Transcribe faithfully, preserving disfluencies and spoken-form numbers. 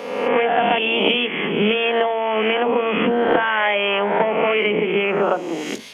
questa lì meno, meno conosciuta e un po' fuori dai sentieri soprattutto.